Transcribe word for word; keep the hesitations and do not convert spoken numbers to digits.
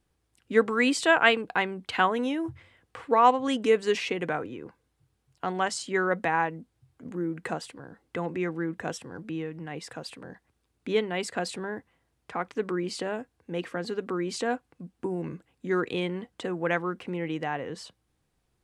Your barista, I'm I'm telling you, probably gives a shit about you. Unless you're a bad, rude customer. Don't be a rude customer. Be a nice customer. Be a nice customer. Talk to the barista. Make friends with the barista. Boom. You're in to whatever community that is.